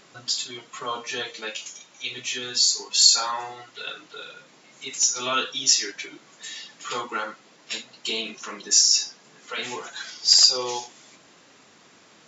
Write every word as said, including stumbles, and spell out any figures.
to your project, like images or sound, and uh, it's a lot easier to program a game from this framework. So